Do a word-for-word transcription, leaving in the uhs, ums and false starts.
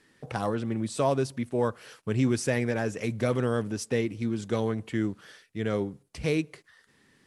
powers. I mean, we saw this before when he was saying that as a governor of the state, he was going to, you know, take